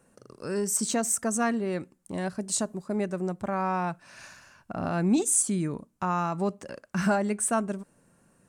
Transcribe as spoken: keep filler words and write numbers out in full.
сейчас сказали, Хадишат Мухамедовна, про э, миссию, а вот Александр